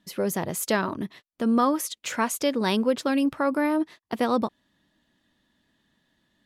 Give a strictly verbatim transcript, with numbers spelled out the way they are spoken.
Rosetta Stone, the most trusted language learning program available